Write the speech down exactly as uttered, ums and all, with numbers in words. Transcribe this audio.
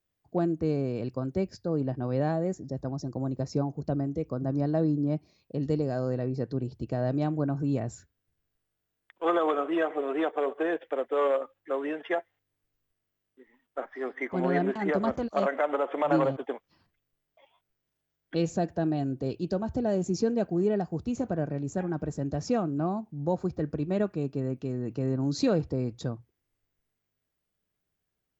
cuente el contexto y las novedades. Ya estamos en comunicación justamente con Damián Lavigne, el delegado de la Villa Turística. Damián, buenos días. Hola, buenos días, buenos días para ustedes, para toda la audiencia. Así, así como bueno, bien Damián, decía, arrancando la, la semana bien. Con este tema. Exactamente. Y tomaste la decisión de acudir a la justicia para realizar una presentación, ¿no? Vos fuiste el primero que, que, que, que denunció este hecho.